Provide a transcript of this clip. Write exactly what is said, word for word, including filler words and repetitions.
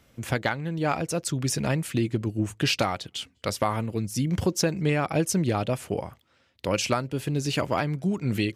im vergangenen Jahr als Azubis in einen Pflegeberuf gestartet. Das waren rund sieben Prozent mehr als im Jahr davor. Deutschland befinde sich auf einem guten Weg,